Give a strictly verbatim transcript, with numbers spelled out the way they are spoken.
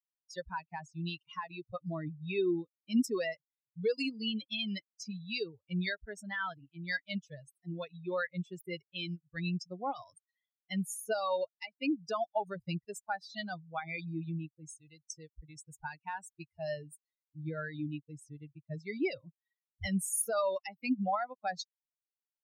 Is your podcast unique? How do you put more you into it? Really lean in to you and your personality and your interests and what you're interested in bringing to the world. And so I think don't overthink this question of why are you uniquely suited to produce this podcast, because you're uniquely suited because you're you. And so I think more of a question